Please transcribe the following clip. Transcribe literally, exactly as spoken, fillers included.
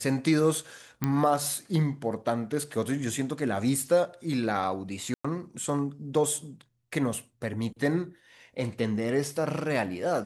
sentidos más importantes que otros. Yo siento que la vista y la audición son dos que nos permiten entender esta realidad.